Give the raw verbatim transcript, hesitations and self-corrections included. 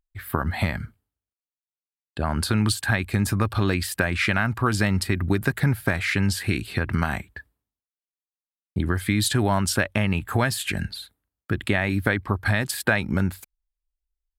from him. Danton was taken to the police station and presented with the confessions he had made. He refused to answer any questions, but gave a prepared statement.